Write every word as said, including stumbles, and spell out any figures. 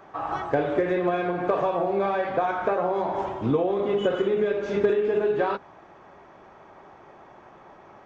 कल के दिन मैं मुंतखब होऊंगा, एक डॉक्टर हूं, लोगों की तकलीफें अच्छी तरीके से जान